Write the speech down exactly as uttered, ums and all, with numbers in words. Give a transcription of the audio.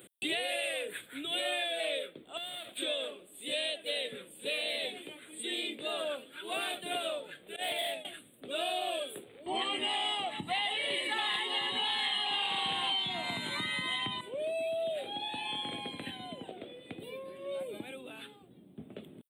diez, nueve, ocho, siete, seis, cinco, cuatro, tres, dos, uno. ¡Feliz Año Nuevo! A comer uva.